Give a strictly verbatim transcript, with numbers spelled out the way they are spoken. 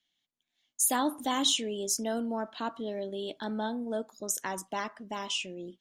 South Vacherie is known more popularly among locals as Back Vacherie.